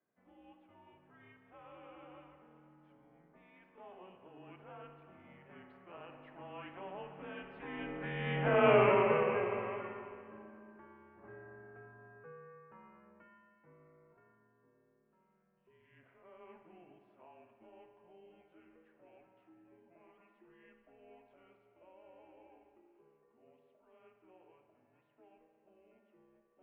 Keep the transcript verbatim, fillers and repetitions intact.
For to prepare to meet the Lord and edict that triumphant in the air. Ye heralds, sound the golden trump to earth's remotest bound. Go spread the news from pole to pole.